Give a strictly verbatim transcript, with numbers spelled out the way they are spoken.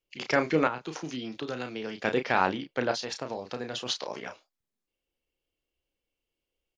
Il campionato fu vinto dall'América de Cali per la sesta volta nella sua storia.